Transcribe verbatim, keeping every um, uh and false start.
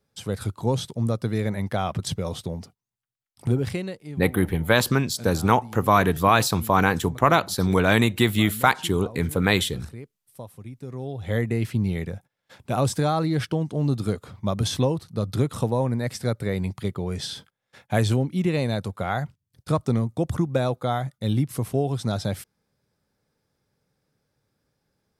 werd gecrossed omdat er weer een N K op het spel stond. We beginnen in... Nedgroup Investments does not provide advice on financial products and will only give you factual information. Favoriete rol herdefinieerde. De Australiër stond onder druk, maar besloot dat druk gewoon een extra trainingprikkel is. Hij zwom iedereen uit elkaar, trapte een kopgroep bij elkaar en liep vervolgens naar zijn...